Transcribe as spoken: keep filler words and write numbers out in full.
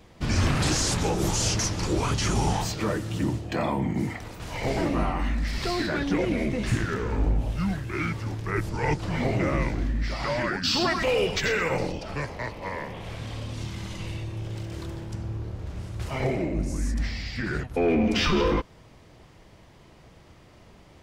Disposed, Guajo. Strike you down. Don't double kill. You made your bedrock now. Triple kill. Holy shit. Ultra.